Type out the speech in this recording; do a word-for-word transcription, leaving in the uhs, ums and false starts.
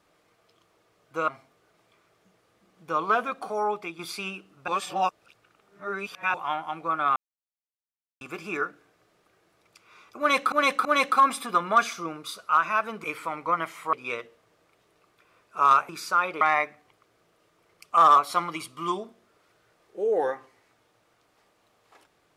The the leather coral that you see, I'm gonna leave it here. When it when it when it comes to the mushrooms, I haven't if I'm gonna fry it yet. Uh, decided to drag uh, some of these blue or